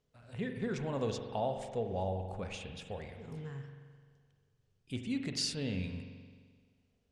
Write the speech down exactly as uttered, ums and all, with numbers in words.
Uh, here, here's one of those off-the-wall questions for you. Oh, my. If you could sing